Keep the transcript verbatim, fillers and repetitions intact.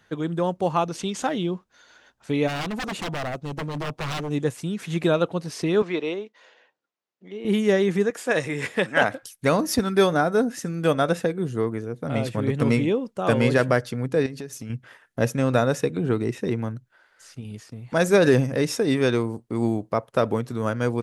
Pegou e me deu uma porrada assim e saiu. Eu falei, ah, não vou deixar barato, né? Também dei uma porrada nele assim, fingi que nada aconteceu, virei. E, e aí, vida que segue. Ah, então, se não deu nada, se não deu nada, segue o jogo, Ah, exatamente, mano. Eu juiz não também, viu? Tá também já ótimo. bati muita gente assim. Mas se não deu nada, segue o jogo. É isso aí, mano. Sim, sim. Mas, velho, é isso aí, velho. O, o papo tá bom e tudo mais, mas eu vou